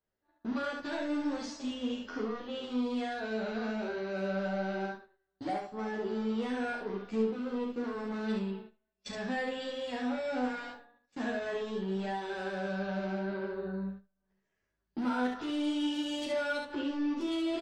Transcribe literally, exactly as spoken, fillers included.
মাথার মুষ্টি খুলিয়া লাফাইয়া উঠবে তোমায় ছাড়িয়া ছাড়িয়া। মাটির পিঞ্জির